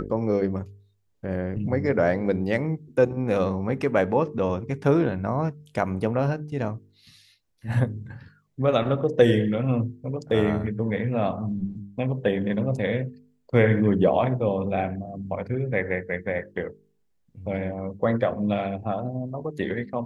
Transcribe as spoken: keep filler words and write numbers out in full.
con người mà. À, Ừ. mấy cái đoạn mình nhắn tin rồi mấy cái bài post đồ cái thứ là nó cầm trong đó hết chứ đâu. Ừ. Với lại nó có tiền nữa không, nó có tiền À, thì tôi nghĩ là ừ, nó có tiền thì nó có thể thuê người giỏi rồi làm ờ, mọi thứ rẹt rẹt rẹt rẹt được. Rồi ờ, quan trọng là hả, nó có chịu hay không.